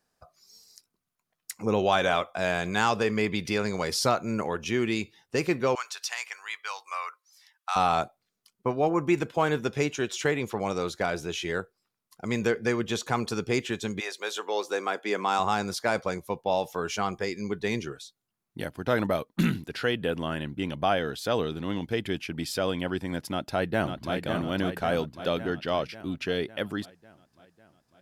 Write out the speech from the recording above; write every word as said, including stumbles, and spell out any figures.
little wide out. And now they may be dealing away Sutton or Judy. They could go into tank and rebuild mode. Uh, but what would be the point of the Patriots trading for one of those guys this year? I mean, they would just come to the Patriots and be as miserable as they might be a mile high in the sky playing football for Sean Payton with dangerous. Yeah, if we're talking about the trade deadline and being a buyer or seller, the New England Patriots should be selling everything that's not tied down. Not tied Mike down, Onwenu, Kyle Duggar, Josh Uche, every